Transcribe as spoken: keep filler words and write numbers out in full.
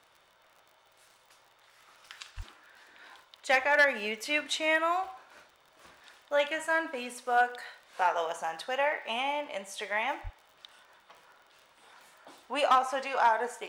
Check out our YouTube channel. Like us on Facebook. Follow us on Twitter and Instagram. We also do out-of-state